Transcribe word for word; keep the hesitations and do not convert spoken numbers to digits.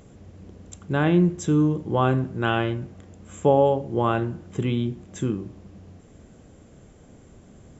nine two one nine four one three two